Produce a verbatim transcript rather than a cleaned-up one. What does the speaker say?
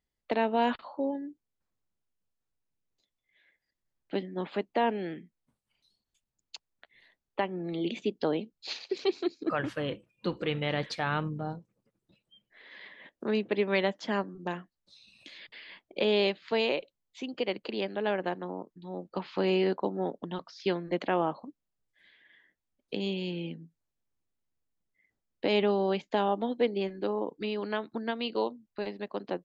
trabajo, pues no fue tan, tan lícito, ¿eh? ¿Cuál fue tu primera chamba? Mi primera chamba. Eh, fue sin querer queriendo, la verdad, no, nunca fue como una opción de trabajo. Eh, pero estábamos vendiendo, mi, una- un amigo pues me contactó